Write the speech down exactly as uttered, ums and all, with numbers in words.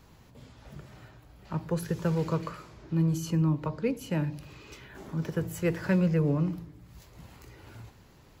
А после того, как нанесено покрытие, вот этот цвет хамелеон,